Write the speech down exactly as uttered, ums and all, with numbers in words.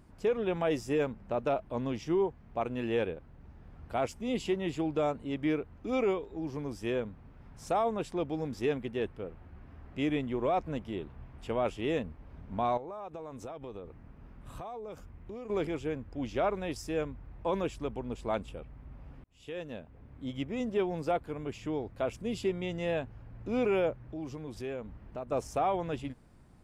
Терлі майзем тада анужу парнелері. Кашны шене жылдан ебір ұры ұлжынызем, саунышлы бұлымзем кедетпір. Пирен юратны кел, чывашен, мала адалан забыдыр. Халық ұрлығы жын пужарнайсем, онышлы бұрнышланчар. Шене, игібенде ұнза кірмішул, кашны шемене ұры ұлжынызем, тада сауны жил